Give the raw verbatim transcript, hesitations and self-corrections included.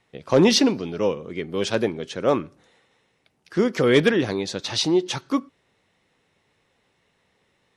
거니시는 분으로 이게 묘사된 것처럼 그 교회들을 향해서 자신이 적극